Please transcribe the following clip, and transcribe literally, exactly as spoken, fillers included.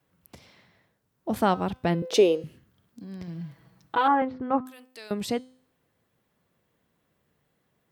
Og það var Ben Jean. Mm. Aðeins nokkrum dögum seinna